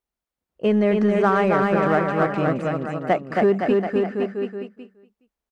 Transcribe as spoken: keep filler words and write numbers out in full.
in their desire for direct reckoning that could be